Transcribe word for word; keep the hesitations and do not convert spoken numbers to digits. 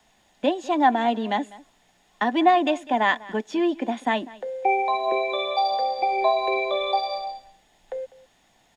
電車が参ります。危ないですからご注意ください。